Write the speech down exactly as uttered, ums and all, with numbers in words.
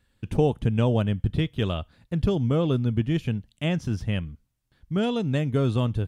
to talk to no one in particular until Merlin the magician answers him. Merlin then goes on to